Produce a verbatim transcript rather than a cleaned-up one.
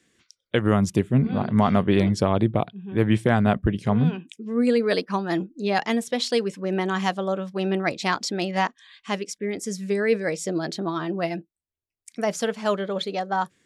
everyone's different. Mm. Like it might not be anxiety, but mm-hmm. have you found that pretty common? Mm. Really, really common. Yeah. And especially with women, I have a lot of women reach out to me that have experiences very, very similar to mine where they've sort of held it all together